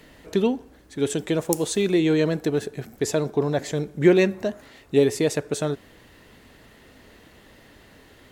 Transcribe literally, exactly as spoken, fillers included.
Situación que no fue posible y obviamente pues, empezaron con una acción violenta y agresiva hacia las personas.